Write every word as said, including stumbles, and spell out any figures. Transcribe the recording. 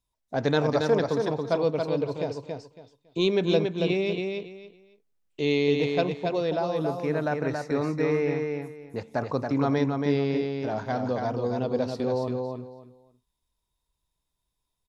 a tener rotaciones, porque somos cargo de personal de confianza. Y me planteé eh, dejar un poco de lado lo que era la presión de, de estar continuamente trabajando a cargo de una operación.